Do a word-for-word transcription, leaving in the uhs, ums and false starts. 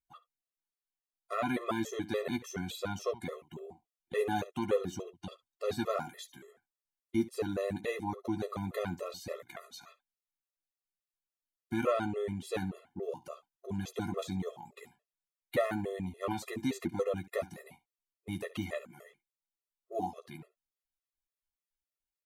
Äärimmäisyyteen eksyessään sokeutuu, ei näe todellisuutta tai se vääristyy. Itselleen ei voi kuitenkaan kääntää selkäänsä. Peräännyin sen luota, kunnes törmäsin johonkin. Käännyin ja laskin tiskipöydälle käteni. Niitä kihelmöin. Uohotin.